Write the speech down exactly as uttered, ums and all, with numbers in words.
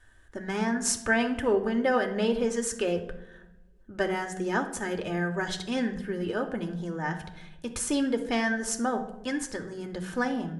The man sprang to a window and made his escape, but as the outside air rushed in through the opening he left, it seemed to fan the smoke instantly into flame.